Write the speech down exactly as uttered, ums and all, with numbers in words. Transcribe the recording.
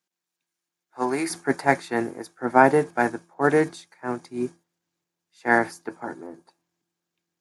Police protection is provided by the Portage County Sheriff's Department.